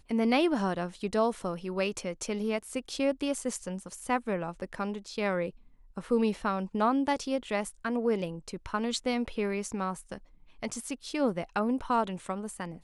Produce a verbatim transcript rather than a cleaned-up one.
In the neighborhood of Udolpho he waited till he had secured the assistance of several of the condottieri, of whom he found none that he addressed unwilling to punish their imperious master, and to secure their own pardon from the Senate.